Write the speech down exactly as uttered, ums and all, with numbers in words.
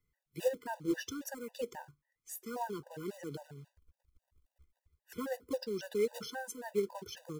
Wielka, błyszcząca rakieta stała na polu lodowym. Frolek poczuł, że tu jego szansa na wielką przygodę.